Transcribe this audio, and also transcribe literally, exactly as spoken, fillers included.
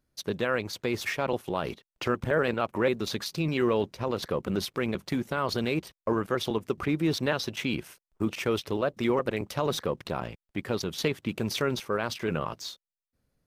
The daring space shuttle flight to repair and upgrade the sixteen-year-old telescope in the spring of two thousand eight, a reversal of the previous NASA chief, who chose to let the orbiting telescope die because of safety concerns for astronauts.